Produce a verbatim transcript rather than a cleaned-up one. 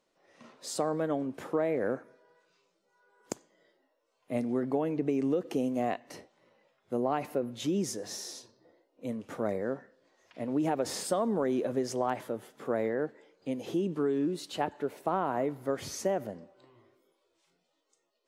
sermon on prayer. And we're going to be looking at the life of Jesus in prayer. And we have a summary of his life of prayer in Hebrews chapter five, verse seven.